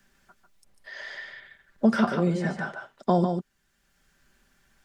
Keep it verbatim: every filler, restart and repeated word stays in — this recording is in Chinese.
我考虑一下吧。哦。